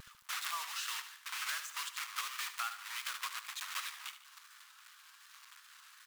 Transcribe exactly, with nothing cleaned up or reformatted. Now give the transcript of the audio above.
ওঝা অবশ্য রিলায়েন্স গোষ্ঠীর দ্বন্দ্বে তার ভূমিকার কথা কিছু বলেননি।